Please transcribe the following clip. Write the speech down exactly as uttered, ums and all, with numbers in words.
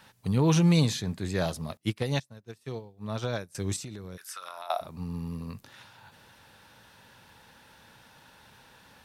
у него уже меньше энтузиазма. И, конечно, это все умножается и усиливается